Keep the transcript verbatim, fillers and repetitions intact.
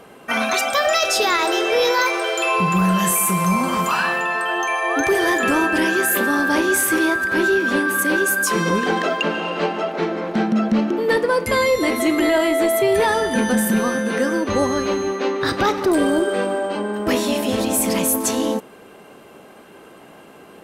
А что вначале было? Было слово. Было доброе слово, и свет появился из тьмы. Над водой, над землей засиял небосвод голубой. А потом появились растения.